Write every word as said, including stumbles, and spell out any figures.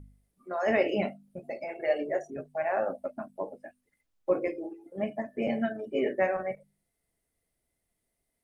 no debería, en realidad, si yo fuera doctor tampoco, o sea, porque tú me estás pidiendo a mí que yo te haga un